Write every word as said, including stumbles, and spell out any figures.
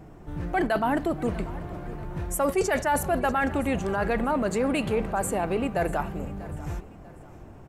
પણ દબાણ તો તૂટ્યું। સૌથી ચર્ચાસ્પદ દબાણ તૂટ્યું જૂનાગઢમાં મજેવડી ગેટ પાસે આવેલી દરગાહનું।